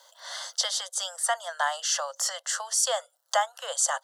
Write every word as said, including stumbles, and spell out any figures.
这是近三年来首次出现单月下